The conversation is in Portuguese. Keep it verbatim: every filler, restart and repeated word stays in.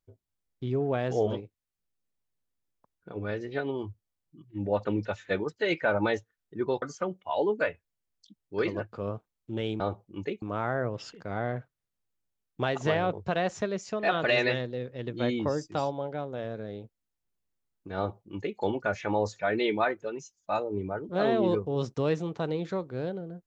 E o Bom, Wesley. o Wesley já não, não bota muita fé. Gostei, cara, mas ele colocou de São Paulo, velho. Que coisa. Colocou Não, não tem. Neymar, Oscar. Ah, Mas é a mano. É a pré, pré-selecionados, né? né? Ele, ele vai Isso, cortar isso. uma galera aí. Não, não tem como, cara, chamar Oscar e Neymar, então nem se fala. Neymar não tá no É, o- nível. os dois não tá nem jogando, né?